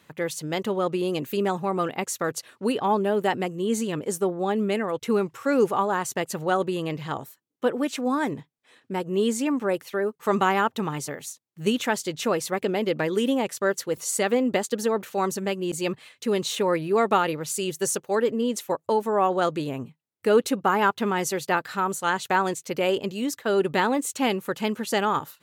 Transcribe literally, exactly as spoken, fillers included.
Doctors to mental well-being and female hormone experts, we all know that magnesium is the one mineral to improve all aspects of well-being and health. But which one? Magnesium Breakthrough from Bioptimizers, the trusted choice recommended by leading experts with seven best-absorbed forms of magnesium to ensure your body receives the support it needs for overall well-being. Go to bioptimizers dot com slash balance today and use code balance ten for ten percent off.